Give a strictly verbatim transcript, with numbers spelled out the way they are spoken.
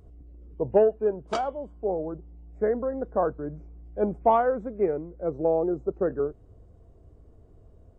The bolt then travels forward, chambering the cartridge, and fires again as long as the trigger